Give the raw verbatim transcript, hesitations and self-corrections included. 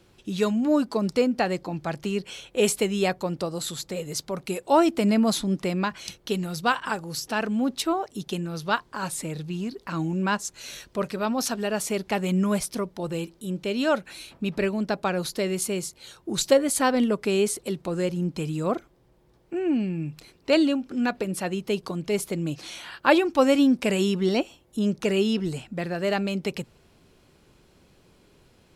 Y yo muy contenta de compartir este día con todos ustedes, porque hoy tenemos un tema que nos va a gustar mucho y que nos va a servir aún más, porque vamos a hablar acerca de nuestro poder interior. Mi pregunta para ustedes es, ¿ustedes saben lo que es el poder interior? Mm, denle una pensadita y contéstenme. Hay un poder increíble, increíble, verdaderamente, que